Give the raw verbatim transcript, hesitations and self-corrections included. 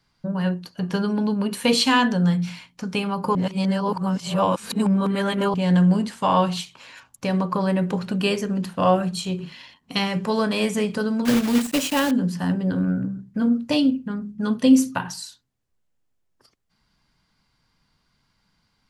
É todo mundo muito fechado, né? Então tem uma colônia logosiófila, uma melanesiana muito forte, tem uma colônia portuguesa muito forte, é, polonesa e todo mundo é muito fechado, sabe? Não, não tem, não, não tem espaço.